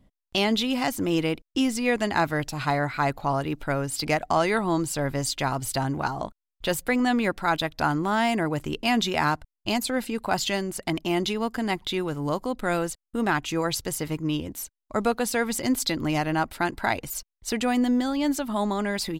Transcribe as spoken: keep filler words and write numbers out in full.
Angie has made it easier than ever to hire high-quality pros to get all your home service jobs done well. Just bring them your project online or with the Angie app, answer a few questions, and Angie will connect you with local pros who match your specific needs. Or book a service instantly at an upfront price. So join the millions of homeowners who